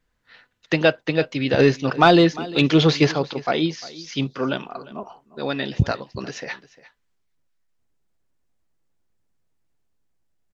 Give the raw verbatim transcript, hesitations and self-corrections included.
tenga, tenga actividades normales, o incluso si es a otro país, sin problema, ¿no? O en el estado, donde sea.